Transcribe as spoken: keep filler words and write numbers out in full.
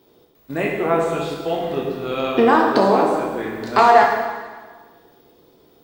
NATO has responded uh, na to, ale